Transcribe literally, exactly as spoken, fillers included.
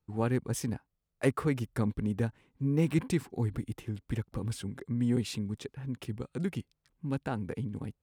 ꯋꯥꯔꯦꯞ ꯑꯁꯤꯅ ꯑꯩꯈꯣꯏꯒꯤ ꯀꯝꯄꯅꯤꯗ ꯅꯦꯒꯦꯇꯤꯚ ꯑꯣꯏꯕ ꯏꯊꯤꯜ ꯄꯤꯔꯛꯄ ꯑꯃꯁꯨꯡ ꯃꯤꯑꯣꯏꯁꯤꯡꯕꯨ ꯆꯠꯍꯟꯈꯤꯕ ꯑꯗꯨꯒꯤ ꯃꯇꯥꯡꯗ ꯑꯩ ꯅꯨꯡꯉꯥꯏꯇꯦ ꯫